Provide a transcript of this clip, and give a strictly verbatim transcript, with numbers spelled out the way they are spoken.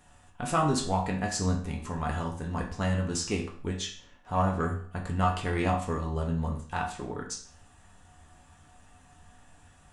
I found this walk an excellent thing for my health and my plan of escape, which, however, I could not carry out for eleven months afterwards.